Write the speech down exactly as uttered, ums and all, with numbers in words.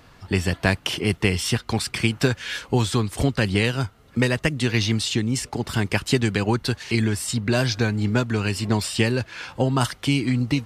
Les attaques étaient circonscrites aux zones frontalières, mais l'attaque du régime sioniste contre un quartier de Beyrouth et le ciblage d'un immeuble résidentiel ont marqué une déviation.